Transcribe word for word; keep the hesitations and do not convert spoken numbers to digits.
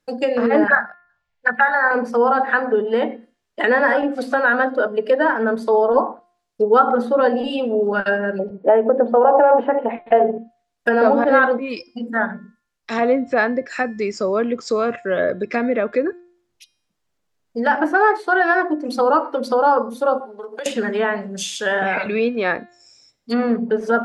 لكن هل بقى؟ انا فعلا انا مصوره الحمد لله. يعني انا اي فستان عملته قبل كده انا مصوراه وواخده صوره ليه و... يعني كنت مصوراه كمان بشكل حلو، فانا طب ممكن هل اعرض انتي الصور دي فعلا. هل انت عندك حد يصور لك صور بكاميرا وكده؟ لا بس انا الصوره اللي انا كنت مصوراها كنت مصوراها بصوره بروفيشنال، يعني مش. حلوين يعني. امم بالظبط.